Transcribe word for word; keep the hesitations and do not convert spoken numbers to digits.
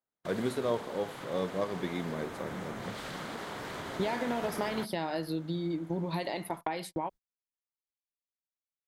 Aber die müssen dann auch auf äh, wahre Begebenheit sein. Ne? Ja, genau, das meine ich ja. Also die, wo du halt einfach weißt, wow,